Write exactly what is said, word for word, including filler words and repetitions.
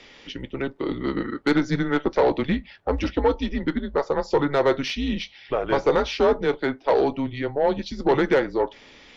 میشه میتونه بره زیر نرخ تعادلی. همونجور که ما دیدیم ببینید مثلا سال نود و شش بله. مثلا شاید نرخ تعادلی ما یه چیزی بالای ده هزار